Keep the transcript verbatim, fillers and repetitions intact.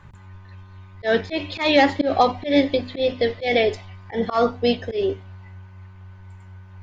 There were two carriers who operated between the village and Hull weekly.